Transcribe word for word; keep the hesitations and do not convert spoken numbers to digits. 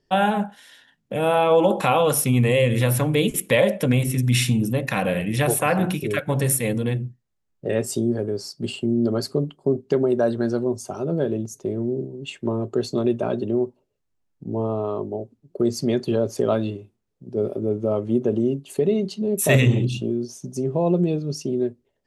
a- a- o local, assim, né? Eles já são bem espertos também, esses bichinhos, né, cara? Eles já Pô, com sabem o que que tá certeza. acontecendo, né? É, sim, velho, os bichinhos, ainda mais quando, quando tem uma idade mais avançada, velho, eles têm um, ixi, uma personalidade ali, um, uma, um conhecimento já, sei lá, de, da, da, da vida ali diferente, né, cara? Os Sim. bichinhos se desenrolam mesmo, assim, né?